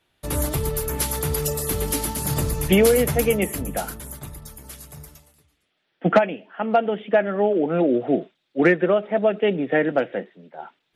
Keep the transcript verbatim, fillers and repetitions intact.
비오에이 세계뉴스입니다. 북한이 한반도 시간으로 오늘 오후 올해 들어 세 번째 미사일을 발사했습니다.